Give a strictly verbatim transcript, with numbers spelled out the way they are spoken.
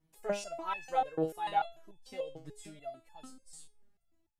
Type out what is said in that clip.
fresh set of eyes rather, we'll find out who killed the two young cousins.